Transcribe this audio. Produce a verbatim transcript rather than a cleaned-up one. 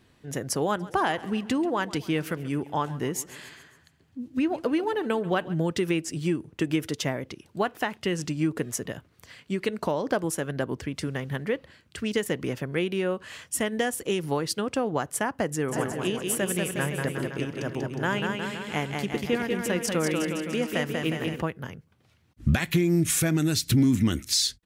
and so on. But we do want to hear from you on this. We, we want to know what motivates you to give to charity. What factors do you consider? You can call seven seven three three two nine zero zero, tweet us at B F M Radio, send us a voice note or WhatsApp at zero one eight, seven eight nine, eight eight eight nine, and keep it here on Inside Story, B F M eighty-eight point nine. Backing feminist movements.